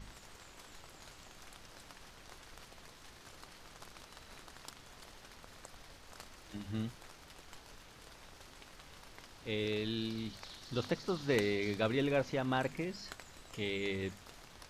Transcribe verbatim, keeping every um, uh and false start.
Ujú. El- los textos de Gabriel García Márquez, que